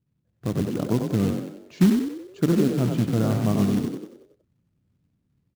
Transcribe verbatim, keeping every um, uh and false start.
بابک جواب داد: چی؟ چرا باید همچین کار احمقانه‌ای بکنم؟